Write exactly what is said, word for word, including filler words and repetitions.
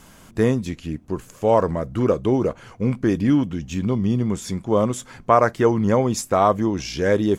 Entende que, por forma duradoura, um período de, no mínimo, cinco anos para que a união estável gere